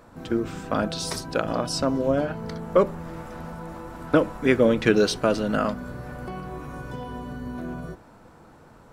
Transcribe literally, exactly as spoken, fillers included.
To find a star somewhere. Oh! Nope, we're going to this puzzle now.